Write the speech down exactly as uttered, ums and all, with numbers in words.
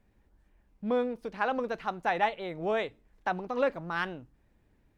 มึงสุดท้ายแล้วมึงจะทำใจได้เองเว้ยแต่มึงต้องเลิกกับมัน